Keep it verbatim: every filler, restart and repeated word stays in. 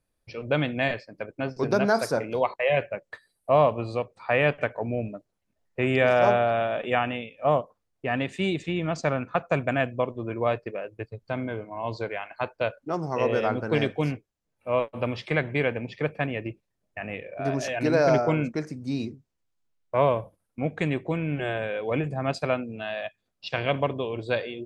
مش قدام الناس، انت بتنزل قدام نفسك اللي نفسك. هو حياتك. اه بالظبط، حياتك عموما هي بالظبط. يعني اه يعني في في مثلا حتى البنات برضو دلوقتي بقت بتهتم بمناظر، يعني حتى يا نهار ابيض آه، على ممكن البنات. يكون اه ده مشكلة كبيرة، ده مشكلة تانية دي. يعني دي آه، يعني مشكله، ممكن يكون مشكله الجيل. اه ممكن يكون آه، والدها مثلا آه، شغال برضو ارزاقي